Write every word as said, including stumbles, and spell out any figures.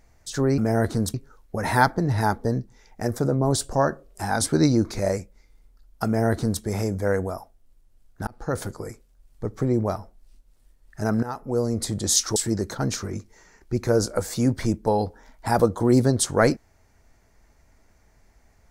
history, Americans, what happened, happened, and for the most part, as with the U K, Americans behave very well. Not perfectly, but pretty well. And I'm not willing to destroy the country because a few people have a grievance right